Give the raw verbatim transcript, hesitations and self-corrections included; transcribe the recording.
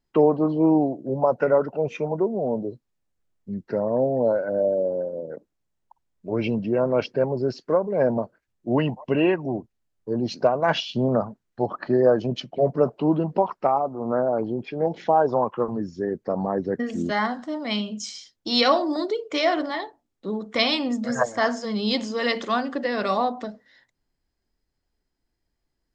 todo o, o material de consumo do mundo. Então, é, hoje em dia nós temos esse problema. O emprego ele está na China, porque a gente compra tudo importado, né? A gente não faz uma camiseta mais aqui. Exatamente. E é o mundo inteiro, né? O tênis dos Estados Unidos, o eletrônico da Europa.